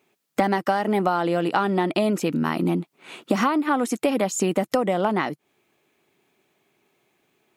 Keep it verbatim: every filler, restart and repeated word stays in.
Tämä karnevaali oli Annan ensimmäinen, ja hän halusi tehdä siitä todella näyttöä.